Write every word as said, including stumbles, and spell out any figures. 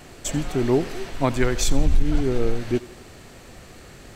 Ensuite l'eau en direction du, euh, des